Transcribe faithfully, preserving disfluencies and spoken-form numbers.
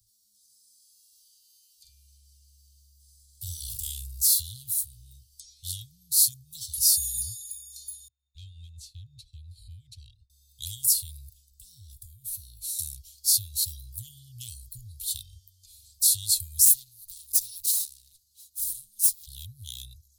祈福，迎新纳祥，让我们虔诚合掌，礼请大德法师献上微妙贡品，祈求三宝加持，福泽延绵。